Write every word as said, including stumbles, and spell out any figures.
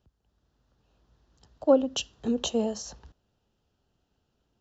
колледж мчс